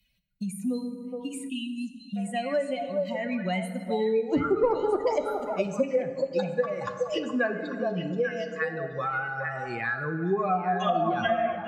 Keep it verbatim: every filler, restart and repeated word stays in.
He's small, he schemes, he's our little Harry, where's the ball? He's here, he's there, he's no good, yeah, and away, and away.